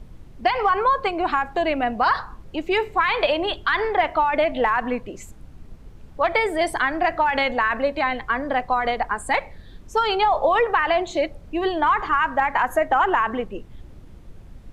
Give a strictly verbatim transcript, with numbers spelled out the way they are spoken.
Then one more thing you have to remember, if you find any unrecorded liabilities. What is this unrecorded liability and unrecorded asset? So in your old balance sheet, you will not have that asset or liability.